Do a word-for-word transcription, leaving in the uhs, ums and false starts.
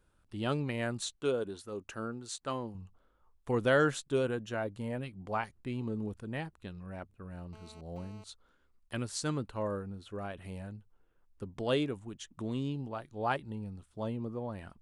The young man stood as though turned to stone, for there stood a gigantic black demon with a napkin wrapped around his loins, and a scimitar in his right hand, the blade of which gleamed like lightning in the flame of the lamp.